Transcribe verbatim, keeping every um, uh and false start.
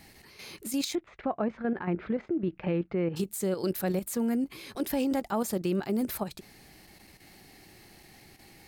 Sie schützt vor äußeren Einflüssen wie Kälte, Hitze und Verletzungen und verhindert außerdem einen Feuchtigkeit.